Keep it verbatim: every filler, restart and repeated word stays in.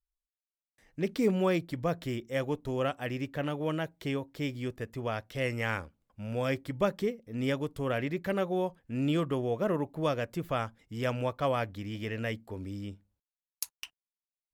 Nĩkĩ Mwai Kibaki egũtũra aririkanagwo na kĩo kĩgiĩ ũteti wa Kenya? Mwai Kibaki nĩ egũtũra aririkanagwo nĩ ũndũ wa ũgarũrũku wa gatiba ya mwaka wa ngiri igĩrĩ na ikũmi.